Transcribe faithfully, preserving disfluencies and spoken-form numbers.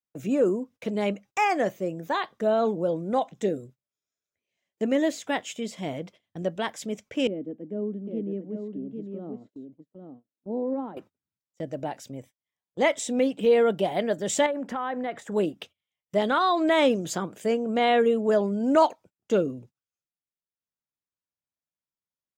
If you can name anything that girl will not do." The miller scratched his head, and the blacksmith peered at the golden guinea of whiskey in his glass. "All right," said the blacksmith. "Let's meet here again at the same time next week. Then I'll name something Mary will not do."